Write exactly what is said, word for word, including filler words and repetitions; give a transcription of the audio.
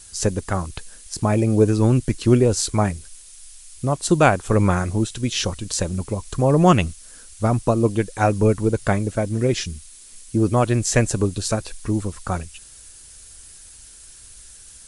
said the Count, smiling with his own peculiar smile. "Not so bad for a man who's to be shot at seven o'clock tomorrow morning." Vampa looked at Albert with a kind of admiration. He was not insensible to such proof of courage.